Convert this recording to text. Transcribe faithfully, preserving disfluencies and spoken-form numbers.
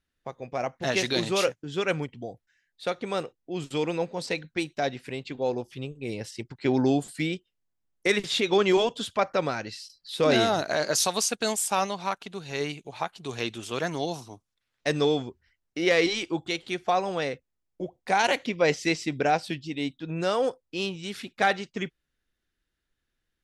Pra comparar, É porque o Zoro, gigante. o Zoro é muito bom. Só que, mano, o Zoro não consegue peitar de frente igual o Luffy ninguém, assim, porque o Luffy, ele chegou em outros patamares, só Não, ele. é, é só você pensar no hack do rei. O hack do rei do Zoro é novo. É novo. E aí, o que que falam é, o cara que vai ser esse braço direito não em de ficar de